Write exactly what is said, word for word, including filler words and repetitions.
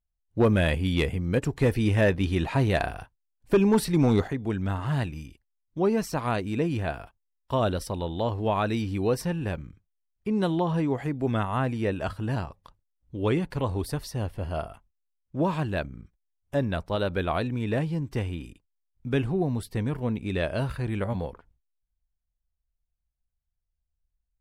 وما هي همتك في هذه الحياة؟ فالمسلم يحب المعالي ويسعى إليها. قال صلى الله عليه وسلم: إن الله يحب معالي الأخلاق ويكره سفسافها. واعلم أن طلب العلم لا ينتهي، بل هو مستمر إلى آخر العمر.